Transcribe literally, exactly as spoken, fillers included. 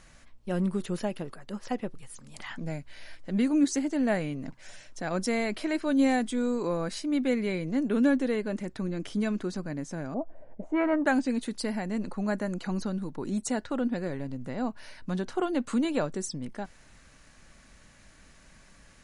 연구 조사 결과도 살펴보겠습니다. 네, 미국 뉴스 헤드라인. 자, 어제 캘리포니아주 어, 시미밸리에 있는 로널드 레이건 대통령 기념 도서관에서요. 씨엔엔 방송이 주최하는 공화당 경선 후보 이 차 토론회가 열렸는데요. 먼저 토론회 분위기 어땠습니까?